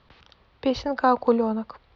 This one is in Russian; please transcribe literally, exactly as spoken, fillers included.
песенка акуленок